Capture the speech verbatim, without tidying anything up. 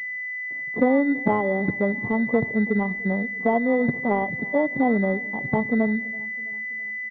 Trains via Saint Pancras International generally start or terminate at Beckenham